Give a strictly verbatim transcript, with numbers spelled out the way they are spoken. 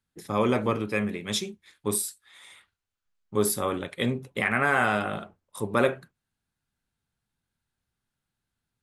فهقول لك برضو تعمل ايه. ماشي، بص. بص هقول لك انت، يعني انا خد بالك.